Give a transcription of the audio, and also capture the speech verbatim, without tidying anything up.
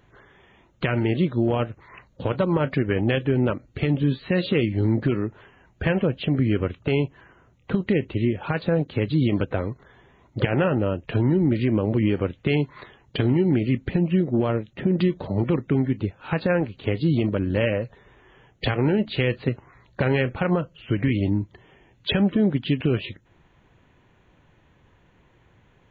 Amerikawar Kodama Tribe Neduna Penju Seshe Yungur Pento Chimbu Yubertin Tukte Tiri Hachan Keji Yimbatang Ganana Tengyu Miri Mangbu Yubertin Tengyu Miri Penju Guar Tundi Kongdur Tungu di Hachan Keji Yimbale Changnun Chetse Gange Parma Sujuin Chamtung Jizo Shik